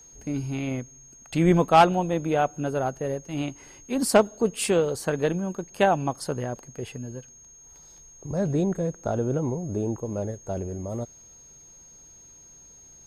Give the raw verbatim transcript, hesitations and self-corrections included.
हैं, टीवी मुकालमों में भी आप नज़र आते रहते हैं। इन सब कुछ सरगर्मियों का क्या मकसद है आपके पेश नज़र? मैं दीन का एक तालिब इल्म हूँ, दीन को मैंने तालिब इल्म माना।